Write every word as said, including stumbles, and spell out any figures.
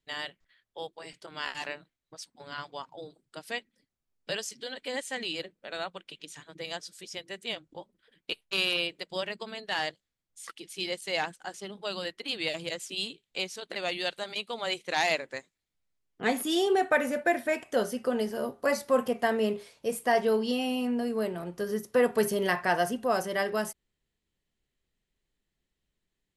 caminar o puedes tomar pues, un agua o un café. Pero si tú no quieres salir, ¿verdad? Porque quizás no tengas suficiente tiempo, eh, eh, te puedo recomendar si, que- si deseas hacer un juego de trivias y así eso te va a ayudar también como a distraerte. Ay, sí, me parece perfecto, sí, con eso, pues porque también está lloviendo y bueno, entonces, pero pues en la casa sí puedo hacer algo así.